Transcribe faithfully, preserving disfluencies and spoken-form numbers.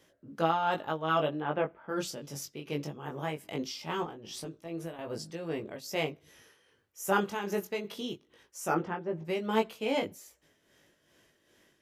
God allowed another person to speak into my life and challenge some things that I was doing or saying. Sometimes it's been Keith. Sometimes it's been my kids.